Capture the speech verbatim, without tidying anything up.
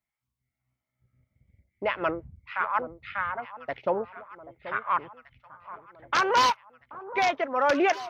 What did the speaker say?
nè mình thà on thà đóแต่ ខ្ញុំ thà on on đó kê chân một rồi liên